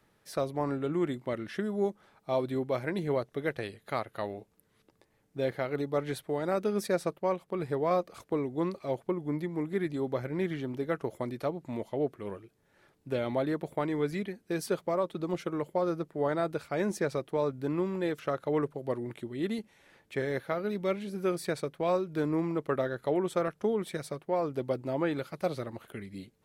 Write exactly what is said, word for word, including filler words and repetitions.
سازمانونو له لوري ګمارل شوي وو او د یو بهرني هیواد په ګټه یې کار کاوه. د ښاغلي برجس په وینا دغه سیاستوال خپل هیواد، خپل ګوند او خپل ګوندي ملګري د یو بهرني رژیم د ګټو خوندیتابه په موخه وپلورل. د مالیې پخواني وزیر د استخباراتو د مشر لخوا د په وینا د خاین سیاستوال د نوم نه افشا کولو په خبرونه کې ویلي چې ښاغلي برجس دغه سیاستوال د نوم نه په ډاګه کولو سره ټول سیاستوال د بدنامۍ له خطر سره مخ کړي دي.